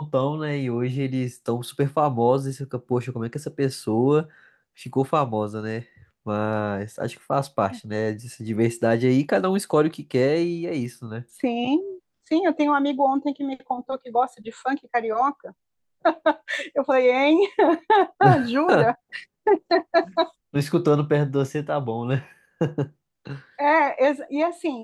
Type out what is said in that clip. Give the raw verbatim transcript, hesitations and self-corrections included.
Tão, né? E hoje eles estão super famosos. E você fica, poxa, como é que essa pessoa ficou famosa, né? Mas acho que faz parte, né? Dessa diversidade aí, cada um escolhe o que quer e é isso, né? Sim, sim, eu tenho um amigo ontem que me contou que gosta de funk carioca. Eu falei, hein? Jura? Não escutando perto de você tá bom, né? É, ex- e assim,